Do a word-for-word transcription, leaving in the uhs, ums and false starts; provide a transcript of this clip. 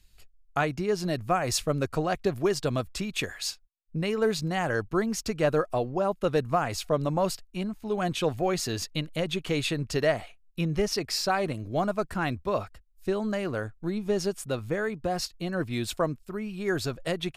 Ideas and advice from the collective wisdom of teachers. Naylor's Natter brings together a wealth of advice from the most influential voices in education today. In this exciting, one-of-a-kind book, Phil Naylor revisits the very best interviews from three years of education